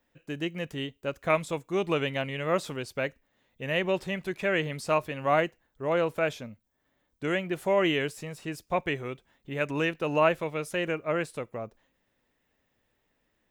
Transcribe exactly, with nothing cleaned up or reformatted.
The dignity that comes of good living and universal respect enabled him to carry himself in right, royal fashion. During the four years since his puppyhood, he had lived the life of a sated aristocrat.